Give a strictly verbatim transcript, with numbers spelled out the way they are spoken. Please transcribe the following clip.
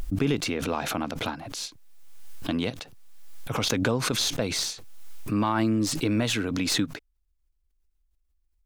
ability of life on other planets. And yet, across the gulf of space, minds immeasurably superior